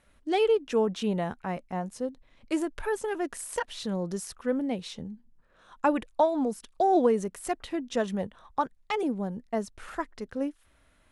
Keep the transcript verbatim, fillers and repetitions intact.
"Lady Georgina," I answered, "is a person of exceptional discrimination. I would almost always accept her judgment on anyone as practically